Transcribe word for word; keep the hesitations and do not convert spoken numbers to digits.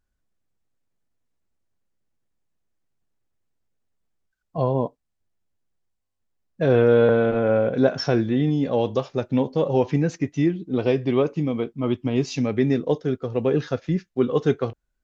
اه. آه، لا، خليني اوضح لك نقطة. هو في ناس كتير لغاية دلوقتي ما ب- ما بتميزش ما بين القطر الكهربائي الخفيف والقطر الكهربائي